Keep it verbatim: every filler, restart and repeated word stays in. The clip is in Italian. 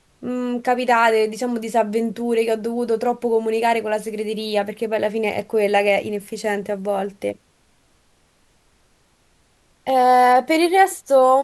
mm, capitate, diciamo, disavventure che ho dovuto troppo comunicare con la segreteria, perché poi alla fine è quella che è inefficiente a volte. Eh, per il resto.